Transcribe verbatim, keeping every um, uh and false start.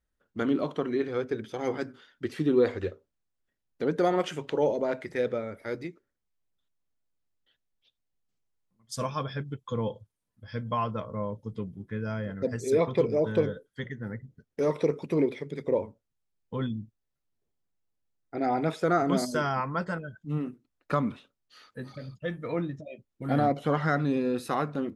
بميل اكتر لايه الهوايات اللي بصراحه واحد بتفيد الواحد يعني. طب انت بقى مالكش في القراءه بقى، الكتابه، الحاجات دي؟ بصراحة بحب القراءة، بحب أقعد أقرأ كتب وكده، يعني طب بحس ايه اكتر ايه الكتب اكتر آه، فكرة إنك أنت. ايه اكتر الكتب اللي بتحب تقراها؟ قول لي. انا عن نفسي انا بص انا عامة، امم كمل. أنت بتحب، قول لي طيب، قول انا لي. بصراحه يعني ساعات